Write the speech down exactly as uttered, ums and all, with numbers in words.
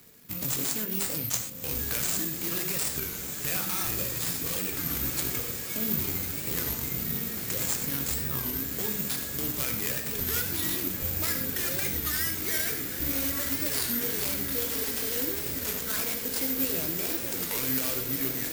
Das ist ja wie es. Und das sind Ihre Gäste. Herr Ares. Meine Güte. Udo. Ja. Das ist ja Frau. Und Opa Gerd. Was für ein Frage? Nehmen Sie Schmierchen. Es war das bitte sehr, ne? Oh ja, wie